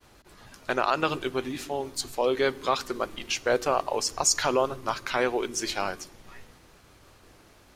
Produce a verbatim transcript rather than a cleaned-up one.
Einer anderen Überlieferung zufolge brachte man ihn später aus Askalon nach Kairo in Sicherheit.